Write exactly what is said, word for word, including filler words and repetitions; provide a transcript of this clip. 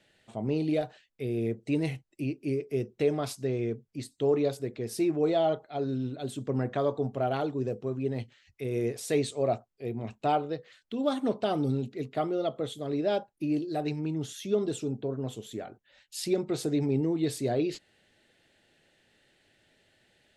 familia, eh, tienes y, y, y, temas de historias de que sí, voy a, al, al supermercado a comprar algo y después viene eh, seis horas eh, más tarde. Tú vas notando el, el cambio de la personalidad y la disminución de su entorno social. Siempre se disminuye si ahí